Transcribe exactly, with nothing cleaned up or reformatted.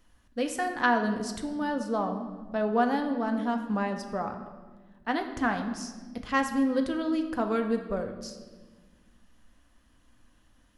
Laysan Island is two miles long by one and one half miles broad, and at times it has been literally covered with birds.